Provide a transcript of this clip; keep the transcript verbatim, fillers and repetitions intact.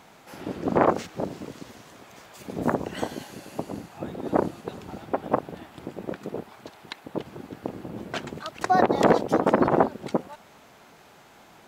아빠 내가 좀